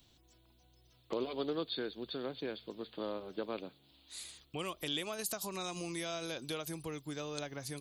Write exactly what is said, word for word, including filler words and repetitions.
Hola, buenas noches. Muchas gracias por vuestra llamada. Bueno, el lema de esta Jornada Mundial de Oración por el Cuidado de la Creación